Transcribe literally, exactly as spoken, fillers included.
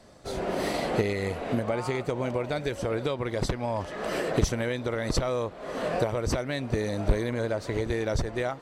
Eh, me parece que esto es muy importante, sobre todo porque hacemos, es un evento organizado transversalmente entre gremios de la C G T y de la C T A.